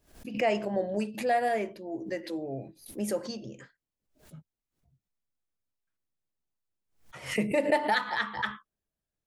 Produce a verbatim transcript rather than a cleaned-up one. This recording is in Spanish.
y como muy clara de tu, de tu misoginia.